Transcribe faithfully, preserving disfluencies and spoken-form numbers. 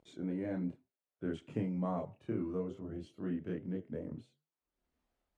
In the end, there's King Mob too. Those were his three big nicknames.